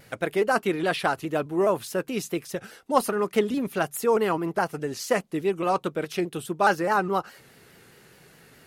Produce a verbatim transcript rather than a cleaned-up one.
perché i dati rilasciati dal Bureau of Statistics mostrano che l'inflazione è aumentata del sette virgola otto per cento su base annua